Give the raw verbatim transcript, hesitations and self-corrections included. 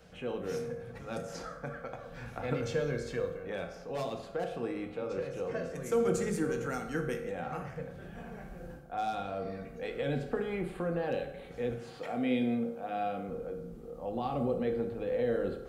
children. That's and each other's children. Yes. Well, especially each other's especially. children. It's so much easier to drown your baby. Yeah. um, and it's pretty frenetic. It's, I mean, um, a lot of what makes it to the air is